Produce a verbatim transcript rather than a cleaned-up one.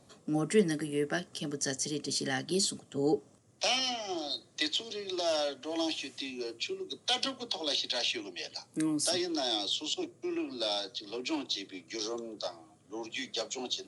我这那个月吧，看不着这里这些垃圾送多。啊，这处理了，这浪学这个除了个大这个头来是咋修个没了？嗯，但是呢，所说除了了就老种这边就是当老就甲种去